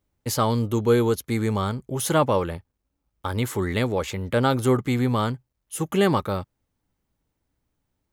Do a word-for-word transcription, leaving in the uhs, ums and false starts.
सावन दुबय वचपी विमान उसरां पावलें, आनी फुडलें वॉशिंग्टनाक जोडपी विमान चुकलें म्हाका.